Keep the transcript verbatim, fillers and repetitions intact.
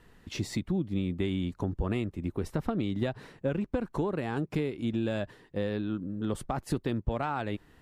vicissitudini dei componenti di questa famiglia, eh, ripercorre anche il, eh, lo spazio temporale